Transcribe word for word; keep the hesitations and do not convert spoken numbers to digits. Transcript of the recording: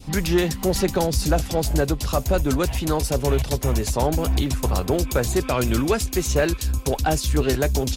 Budget, conséquence, la France n'adoptera pas de loi de finances avant le trente et un décembre. Il faudra donc passer par une loi spéciale pour assurer la continuité.